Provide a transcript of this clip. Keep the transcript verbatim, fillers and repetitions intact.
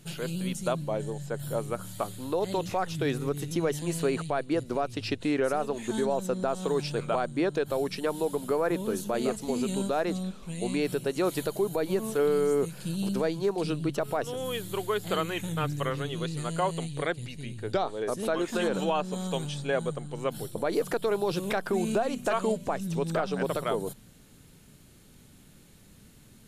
Шествит добавился Казахстан. Но тот факт, что из двадцати восьми своих побед двадцать четыре раза он добивался досрочных да. побед, это очень о многом говорит. То есть боец может ударить, умеет это делать. И такой боец э, вдвойне может быть опасен. Ну и с другой стороны, пятнадцать поражений, восемь нокаутом, пробитый, как да, говорится. Абсолютно верно. Власов в том числе об этом позаботился. Боец, который может как и ударить, так да. и упасть. Вот скажем, да, вот такой правда. вот.